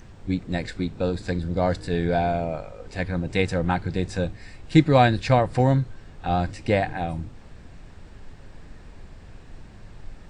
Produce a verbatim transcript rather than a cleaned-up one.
week, next week, those things in regards to uh, Techinomic data or macro data. Keep your eye on the chart forum uh, to get um,